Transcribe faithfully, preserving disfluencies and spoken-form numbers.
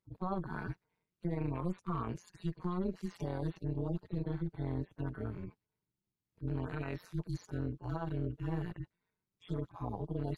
Barbara, hearing no response, she climbed the stairs and walked into her parents' bedroom. When her eyes focused on blood in the bed, she recalled what I